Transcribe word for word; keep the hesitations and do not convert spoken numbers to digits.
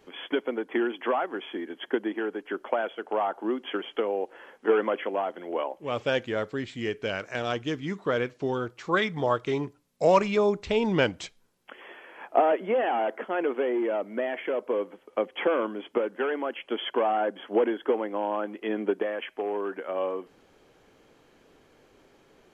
sniffing the tears driver's seat. It's good to hear that your classic rock roots are still very much alive and well. Well, thank you. I appreciate that. And I give you credit for trademarking audiotainment. Uh, yeah, kind of a uh, mashup of, of terms, but very much describes what is going on in the dashboard of